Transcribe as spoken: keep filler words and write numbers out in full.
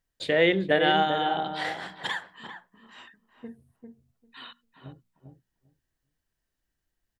شايل ده انا.